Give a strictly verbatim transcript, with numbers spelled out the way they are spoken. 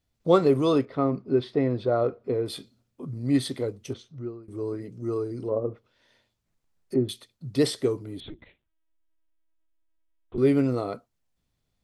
One that really come that stands out as music I just really, really, really love is disco music. Believe it or not.